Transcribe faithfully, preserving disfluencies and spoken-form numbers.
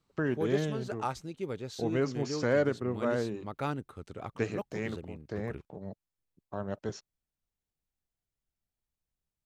Folhas perdendo, asne ki वजह o se mesmo melhor de cérebro malis vai makan khatir akhlaq derretendo com o tempo, com- conforme a pessoa